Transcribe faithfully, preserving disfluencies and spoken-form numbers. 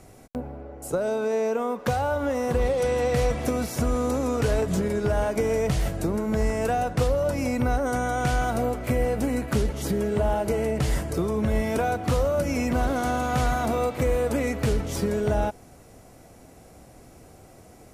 सवेरों का मेरे तू सूरज लागे, तू मेरा कोई ना होके भी कुछ लागे, तू मेरा कोई ना होके भी कुछ लागे।